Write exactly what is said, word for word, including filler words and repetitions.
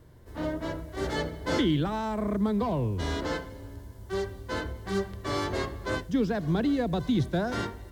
Pilar Mangol. Josep Maria Batista